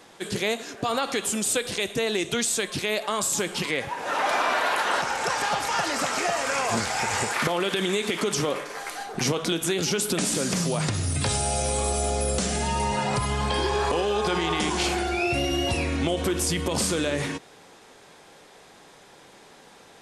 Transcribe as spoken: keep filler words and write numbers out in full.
secret pendant que tu me secrétais les deux secrets en secret. Ça va faire, les secrets, là! Bon, là, Dominique, écoute, je vais, je vais te le dire juste une seule fois. Oh, Dominique, mon petit porcelet.